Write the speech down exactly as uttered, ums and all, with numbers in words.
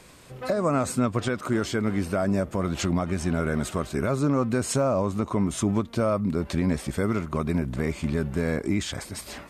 Evo nas na početku još jednog izdanja porodičnog magazina Vreme sporta i razonode sa oznakom subota trinaesti februar godine dve hiljade šesnaeste.